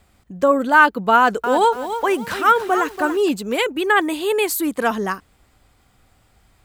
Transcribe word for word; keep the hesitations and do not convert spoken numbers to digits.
दौड़लाक बाद ओ ओहि घामवला कमीजमे बिना नहेने सूति रहलाह।